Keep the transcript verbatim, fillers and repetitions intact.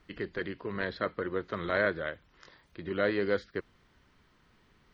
के तरीकों में ऐसा परिवर्तन लाया जाए कि जुलाई अगस्त के